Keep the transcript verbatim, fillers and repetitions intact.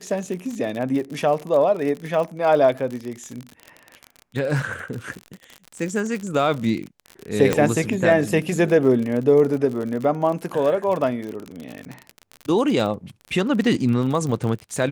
seksen sekiz yani. Hadi yetmiş altı da var da yetmiş altı ne alaka diyeceksin. seksen sekiz daha bir e, seksen sekiz bir yani sekize de bölünüyor, dörde de bölünüyor. Ben mantık olarak oradan yürürdüm yani. Doğru ya. Piyano bir de inanılmaz matematiksel